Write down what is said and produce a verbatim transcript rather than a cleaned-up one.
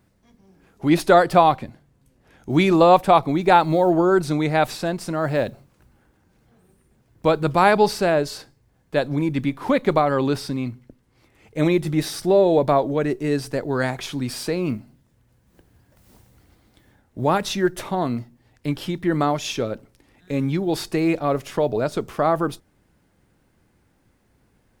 We start talking. We love talking. We got more words than we have sense in our head. But the Bible says that we need to be quick about our listening, and we need to be slow about what it is that we're actually saying. Watch your tongue and keep your mouth shut, and you will stay out of trouble. That's what Proverbs